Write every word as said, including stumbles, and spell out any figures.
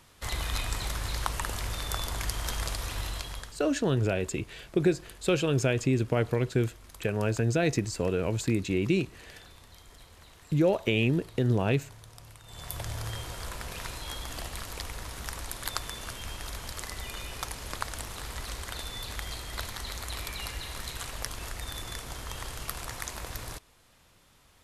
Social anxiety, because social anxiety is a byproduct of generalized anxiety disorder, obviously a G A D. Your aim in life